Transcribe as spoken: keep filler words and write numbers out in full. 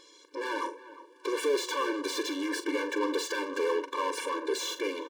Now, for the first time, the city youth began to understand the old Pathfinder's scheme.